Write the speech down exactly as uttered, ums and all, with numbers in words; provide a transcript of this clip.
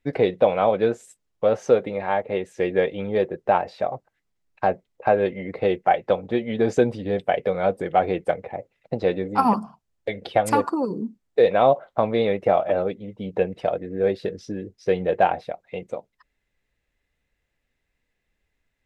是可以动，然后我就我就设定它可以随着音乐的大小，它它的鱼可以摆动，就鱼的身体可以摆动，然后嘴巴可以张开，看起来就是一个很强的。超酷。对，然后旁边有一条 L E D 灯条，就是会显示声音的大小那种。